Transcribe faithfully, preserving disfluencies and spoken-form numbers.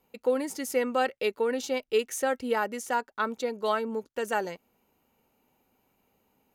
एकोणीस डिसेंबर एकोणशें एकसठ ह्या दिसाक आमचें गोंय मुक्त जालें.